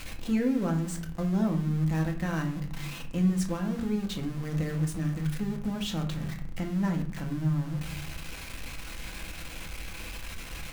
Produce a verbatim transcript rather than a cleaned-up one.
Here he was, alone without a guide, in this wild region where there was neither food nor shelter, and night coming on.